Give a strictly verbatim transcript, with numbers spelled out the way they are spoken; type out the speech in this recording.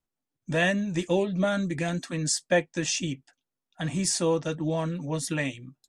Then the old man began to inspect the sheep, and he saw that one was lame.